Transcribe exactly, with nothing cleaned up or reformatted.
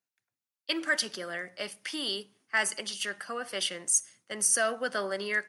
In particular, if P has integer coefficients, then so will the linear